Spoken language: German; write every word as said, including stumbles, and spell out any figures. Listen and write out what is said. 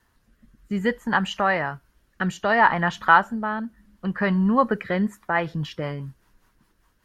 Sie sitzen am Steuer, am Steuer einer Straßenbahn und können nur begrenzt Weichen stellen.